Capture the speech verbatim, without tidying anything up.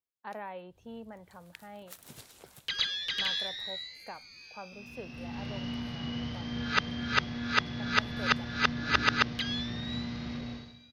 อะไรที่มันทำให้มากระทบกับความรู้สึกและอารมณ์ของเราตอนนี้มันเกิดจาก